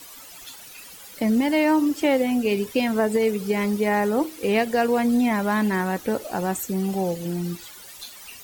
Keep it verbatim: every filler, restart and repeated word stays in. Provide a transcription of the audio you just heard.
Emmere y'omuceere ng'eriko enva z'ebijanjaalo eyaggalwa nnyo abaana abato abasinga obungi.